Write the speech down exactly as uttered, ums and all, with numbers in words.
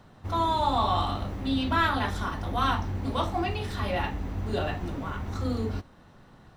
ก็มีบ้างแหละค่ะแต่ว่าหนูว่าคงไม่มีใครแบบเบื่อแบบหนูอะคือ